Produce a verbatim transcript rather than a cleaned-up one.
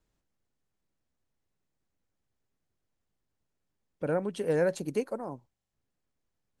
Pero era mucho, él era chiquitico, ¿no?